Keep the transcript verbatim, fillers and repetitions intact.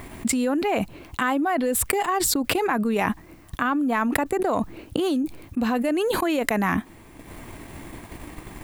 ᱡᱤᱭᱚᱱ ᱨᱮ ᱟᱭᱢᱟ ᱨᱟᱹᱥᱠᱟᱹ ᱟᱨ ᱥᱩᱠᱷᱮᱢ ᱟᱹᱜᱩᱭᱟ᱾ ᱟᱢ ᱧᱟᱢ ᱠᱟᱛᱮ ᱫᱚ ᱤᱧ ᱵᱷᱟᱹᱜᱟᱱᱤᱧ ᱦᱩᱭ ᱟᱠᱟᱱᱟ᱾